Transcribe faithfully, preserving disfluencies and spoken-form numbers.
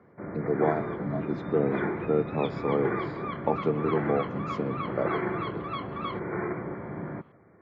In the white mother's grave, fertile soils, often little more can said about it.